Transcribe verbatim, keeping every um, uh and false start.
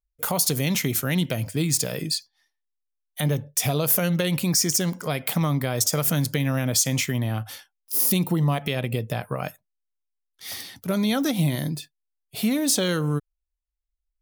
cost of entry for any bank these days. And a telephone banking system, like, come on, guys, telephone's been around a century now. Think we might be able to get that right. But on the other hand, here's a